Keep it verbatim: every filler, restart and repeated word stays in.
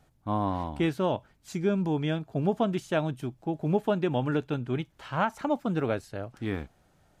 어. 그래서 지금 보면 공모펀드 시장은 죽고 공모펀드에 머물렀던 돈이 다 사모펀드로 갔어요. 예.